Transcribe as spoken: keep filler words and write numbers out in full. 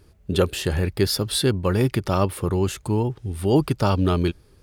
جب شہر کے سب سے بڑے کتاب فروش کو وہ کتاب نہ ملی